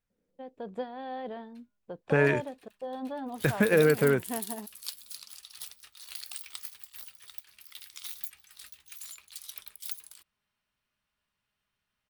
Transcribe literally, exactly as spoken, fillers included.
Te- O şarkı değil Evet, mi? evet.